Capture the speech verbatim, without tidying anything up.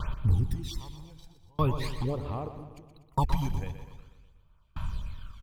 ভূতের সামনে আমার হাড় কাঁপিয়ে দেয়।